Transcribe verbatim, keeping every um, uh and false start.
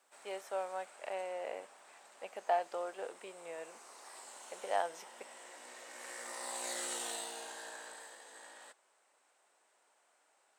diye sormak ee, ne kadar doğru bilmiyorum. Birazcık bir